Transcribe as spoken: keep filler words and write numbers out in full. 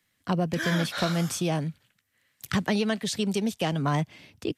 Aber bitte nicht kommentieren. Hat mal jemand geschrieben, dem ich gerne mal die